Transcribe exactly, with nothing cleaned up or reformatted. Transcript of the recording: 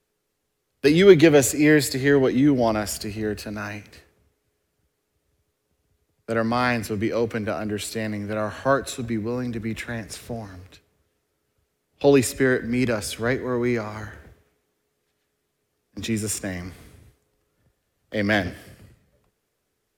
that you would give us ears to hear what you want us to hear tonight, that our minds would be open to understanding, that our hearts would be willing to be transformed. Holy Spirit, meet us right where we are. In Jesus' name, amen.